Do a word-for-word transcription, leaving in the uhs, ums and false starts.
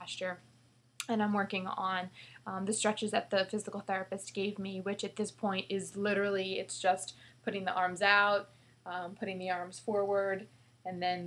posture. And I'm working on um, the stretches that the physical therapist gave me, which at this point is literally, it's just putting the arms out, um, putting the arms forward, and then